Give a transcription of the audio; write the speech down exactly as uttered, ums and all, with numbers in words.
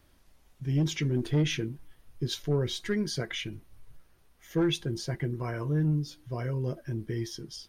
The instrumentation is for a string section: first and second violins, viola and basses.